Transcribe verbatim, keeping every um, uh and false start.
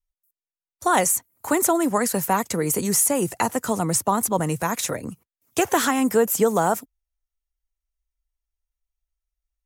Plus, Quince only works with factories that use safe, ethical, and responsible manufacturing. Get the high-end goods you'll love